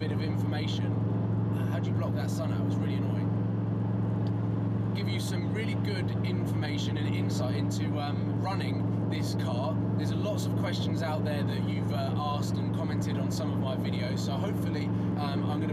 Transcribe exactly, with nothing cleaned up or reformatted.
Bit of information. Uh, how do you block that sun out? It was really annoying. Give you some really good information and insight into um, running this car. There's lots of questions out there that you've uh, asked and commented on some of my videos, so hopefully um, I'm going to